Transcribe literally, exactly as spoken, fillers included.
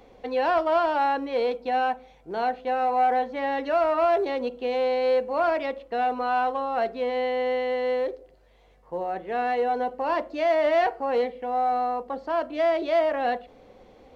Няла Митя, наша вора зелененький, Боречка молодец. Ходжай он потихо шел по собе ерочке.